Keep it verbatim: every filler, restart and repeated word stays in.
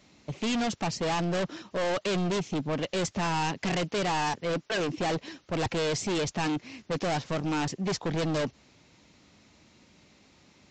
vecinos paseando o en bici por esta carretera eh, provincial por la que sí están de todas formas discurriendo